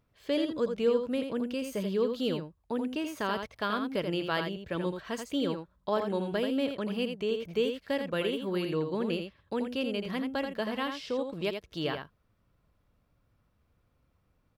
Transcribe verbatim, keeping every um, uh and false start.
Film उद्योग में उनके सहयोगियों, उनके साथ काम करने वाली प्रमुख हस्तियों और मुंबई में उन्हें देख देख कर बड़े हुए लोगों ने उनके निधन पर गहरा शोक व्यक्त किया।